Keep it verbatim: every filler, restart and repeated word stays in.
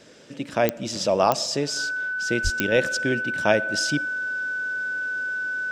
Die Gültigkeit dieses Erlasses setzt die Rechtsgültigkeit des siebten